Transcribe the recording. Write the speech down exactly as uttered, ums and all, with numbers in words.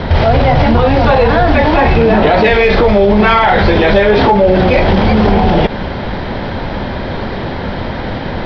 No me parece espectacular. Ya se ves como una, ya se ves como un ¿qué?